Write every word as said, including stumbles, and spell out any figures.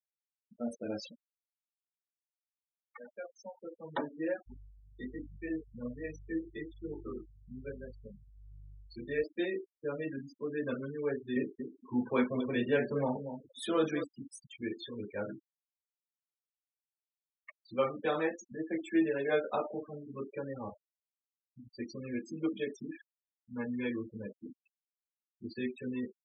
Installation. La carte cent soixante-deux R est équipée d'un D S P et sur E, nouvelle version. Ce D S P permet de disposer d'un menu U S B que vous pourrez contrôler directement sur le joystick situé sur le câble. Ce va vous permettre d'effectuer des réglages approfondis de votre caméra. Vous sélectionnez le type d'objectif, manuel ou automatique. Vous sélectionnez